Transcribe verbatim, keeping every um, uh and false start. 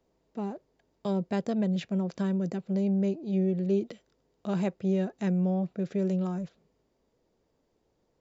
but a better management of time will definitely make you lead a happier and more fulfilling life